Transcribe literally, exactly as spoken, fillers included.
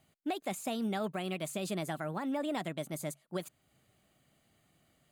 Make the same no-brainer decision as over one million other businesses with